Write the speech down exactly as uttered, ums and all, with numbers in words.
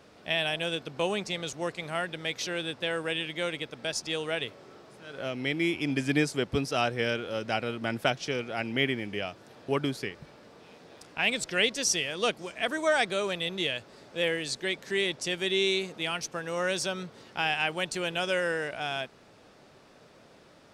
And I know that the Boeing team is working hard to make sure that they're ready to go to get the best deal ready. Sir, uh, many indigenous weapons are here uh, that are manufactured and made in India. What do you say? I think it's great to see it. Look, everywhere I go in India, there's great creativity, the entrepreneurism. I, I went to another uh,